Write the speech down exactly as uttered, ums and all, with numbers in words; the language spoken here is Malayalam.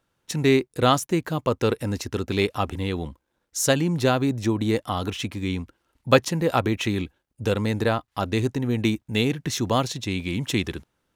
ബച്ചൻ്റെ റാസ്തേ കാ പത്തർ എന്ന ചിത്രത്തിലെ അഭിനയവും സലീം ജാവേദ് ജോഡിയെ ആകർഷിക്കുകയും ബച്ചൻ്റെ അപേക്ഷയിൽ ധർമേന്ദ്ര അദ്ദേഹത്തിന് വേണ്ടി നേരിട്ട് ശുപാർശ ചെയ്യുകയും ചെയ്തിരുന്നു.